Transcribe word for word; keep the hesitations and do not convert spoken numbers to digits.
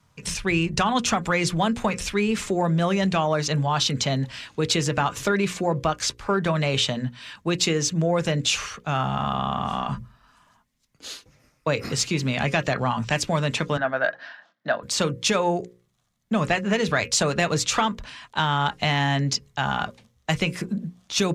Three, Donald Trump raised one point three four million dollars in Washington, which is about thirty-four bucks per donation, which is more than tr- uh, wait, excuse me, I got that wrong. That's more than triple the number that no. So Joe, no, that that is right. So that was Trump uh, and uh, I think Joe